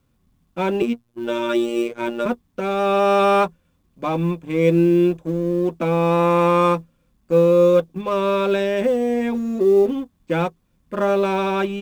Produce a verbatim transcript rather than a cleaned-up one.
อนิจจัยอนัตตาบำเพ็ญภูตาเกิดมาแล้วจักประลาย